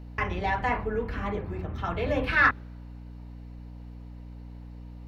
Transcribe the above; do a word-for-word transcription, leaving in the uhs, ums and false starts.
อันนี้แล้วแต่คุณลูกค้าเดี๋ยวคุยกับเขาได้เลยค่ะ